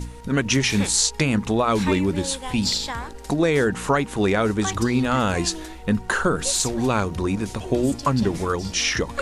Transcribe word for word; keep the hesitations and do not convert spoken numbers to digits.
The magician stamped loudly with his feet, glared frightfully out of his green eyes, and cursed so loudly that the whole underworld shook.